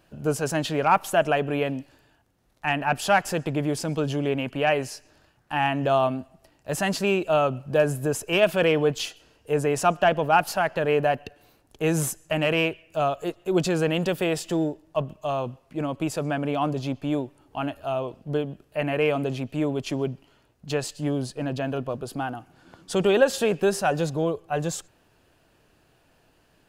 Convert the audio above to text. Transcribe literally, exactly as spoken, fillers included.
This essentially wraps that library in and abstracts it to give you simple Julian A P Is. And um, essentially, uh, there's this A F array, which is a subtype of abstract array that is an array, uh, it, which is an interface to a, a you know, piece of memory on the G P U, on uh, an array on the G P U, which you would just use in a general purpose manner. So to illustrate this, I'll just go, I'll just